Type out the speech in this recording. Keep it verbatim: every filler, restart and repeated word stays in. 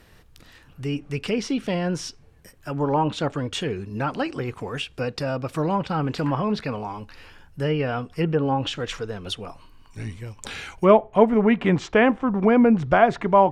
The the K C fans were long-suffering too. Not lately, of course, but uh, but for a long time until Mahomes came along, they uh, it had been a long stretch for them as well. There you go. Well, over the weekend, Stanford women's basketball